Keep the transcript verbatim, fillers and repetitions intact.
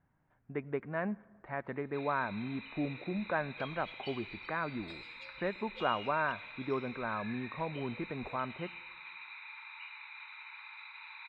เด็กๆนั้นแทบจะเรียกได้ว่ามีภูมิคุ้มกันสำหรับโควิด สิบเก้า อยู่ Facebook กล่าวว่าวิดีโอดังกล่าวมีข้อมูลที่เป็นความเท็จ